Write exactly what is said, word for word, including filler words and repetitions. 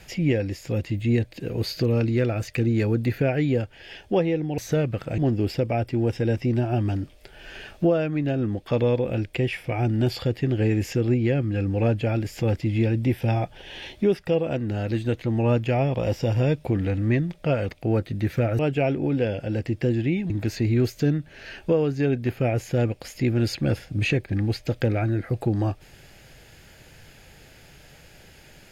لاستراتيجية أستراليا العسكرية والدفاعية، وهي المرة السابقة منذ سبعة وثلاثين عاما. ومن المقرر الكشف عن نسخة غير سرية من المراجعة الاستراتيجية للدفاع. يذكر أن لجنة المراجعة رأسها كل من قائد قوة الدفاع المراجعة الأولى التي تجري من قصر هيوستن ووزير الدفاع السابق ستيفن سميث بشكل مستقل عن الحكومة.